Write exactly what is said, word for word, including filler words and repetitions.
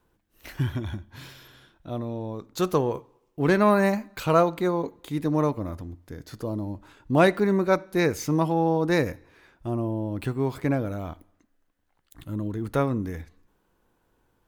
あのちょっと俺のねカラオケを聞いてもらおうかなと思って、ちょっとあのマイクに向かってスマホであの曲をかけながらあの俺歌うんで、